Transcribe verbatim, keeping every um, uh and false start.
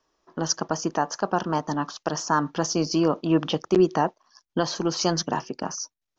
Les capacitats que permeten expressar amb precisió i objectivitat les solucions gràfiques.